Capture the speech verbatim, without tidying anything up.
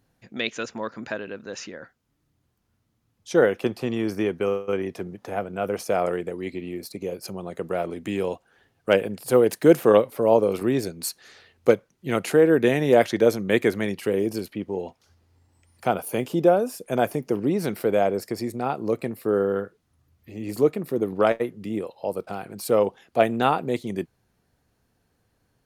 makes us more competitive this year. Sure, it continues the ability to to have another salary that we could use to get someone like a Bradley Beal, right? And so it's good for for all those reasons. But you know, Trader Danny actually doesn't make as many trades as people kind of think he does, and I think the reason for that is because he's not looking for he's looking for the right deal all the time. And so by not making the